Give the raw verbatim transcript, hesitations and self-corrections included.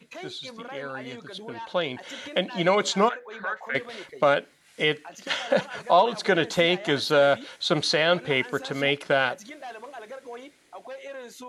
This is the area that's been planed. And, you know, it's not perfect, but it all it's going to take is uh, some sandpaper to make that